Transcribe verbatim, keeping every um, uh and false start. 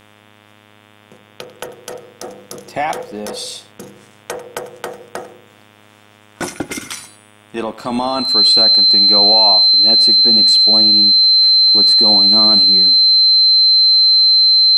tap this, it'll come on for a second and go off, and that's been explaining what's going on here.